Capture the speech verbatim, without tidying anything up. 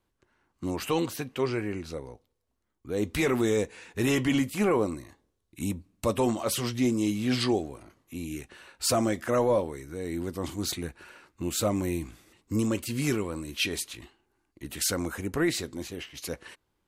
Ну, что он, кстати, тоже реализовал. Да, и первые реабилитированные, и потом осуждение Ежова, и самой кровавой, да, и в этом смысле, ну, самой немотивированной части этих самых репрессий, относящихся